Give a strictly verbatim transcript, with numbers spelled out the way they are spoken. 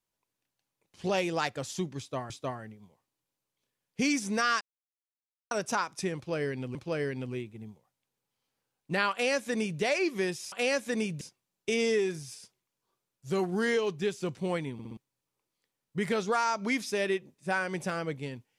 play like a superstar star anymore. He's not a top ten player in the player in the league anymore. Now, Anthony Davis, Anthony is the real disappointing one. Because, Rob, we've said it time and time again.